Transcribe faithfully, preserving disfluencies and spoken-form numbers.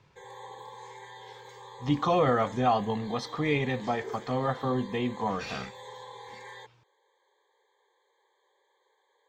The cover of the album was created by photographer Dave Gorton.